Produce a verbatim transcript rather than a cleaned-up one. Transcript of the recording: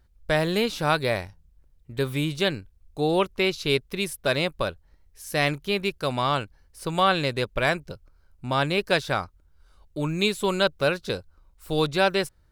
पैह्‌लें शा गै डिवीजन, कोर ते क्षेत्री स्तरें पर सैनकें दी कमान सम्हालने दे परैंत्त, मानेकशा उन्नी सौ न्हत्तर च फौजा दे